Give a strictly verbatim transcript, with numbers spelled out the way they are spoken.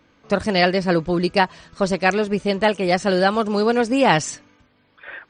Director General de Salud Pública, José Carlos Vicente, al que ya saludamos. Muy buenos días.